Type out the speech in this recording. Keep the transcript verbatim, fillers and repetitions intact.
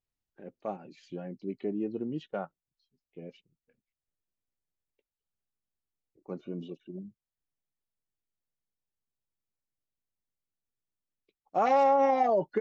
Epá, isso já implicaria dormir cá. Se queres, não queres. Enquanto vemos o filme. Ah, ok,